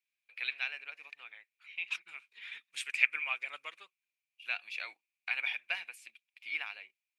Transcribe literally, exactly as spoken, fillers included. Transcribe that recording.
اتكلمنا عليها دلوقتي بطني وجعاني. مش بتحب المعجنات برضو؟ لا مش قوي. انا بحبها بس بت- تقيله عليا.